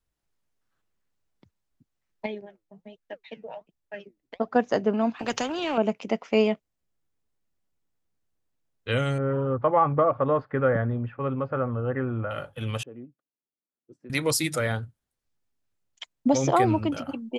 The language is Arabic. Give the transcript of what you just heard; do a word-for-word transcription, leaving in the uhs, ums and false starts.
ايوه فهمك. طب حلو قوي، كويس. فكرت تقدم لهم حاجة تانية ولا كده كفاية؟ آه، طبعا بقى خلاص كده يعني مش فاضل مثلا غير ال- المشاريع، بس دي بسيطة يعني. بس اه ممكن ممكن تجيب